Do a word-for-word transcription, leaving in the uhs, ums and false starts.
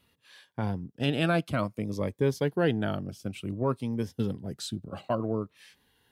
Um, and, and I count things like this. Like right now, I'm essentially working. This isn't like super hard work.